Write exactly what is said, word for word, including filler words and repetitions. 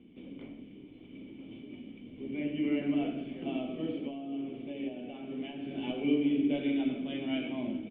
Thank you very much. Uh, first of all, I want to say, uh, Doctor Madsen, I will be studying on the plane ride home.